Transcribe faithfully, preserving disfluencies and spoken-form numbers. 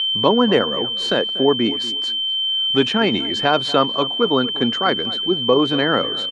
Bow and arrow set for beasts. The Chinese have some equivalent contrivance with bows and arrows.